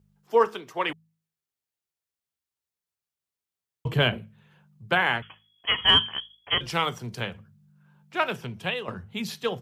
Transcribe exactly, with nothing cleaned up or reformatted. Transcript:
Fourth and twenty. Okay, back. Jonathan Taylor. Jonathan Taylor, he's still